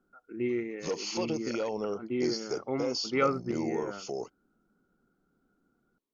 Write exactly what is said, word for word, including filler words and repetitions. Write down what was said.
اللي The foot of the اللي owner is اللي the هم best اللي قصدي manure for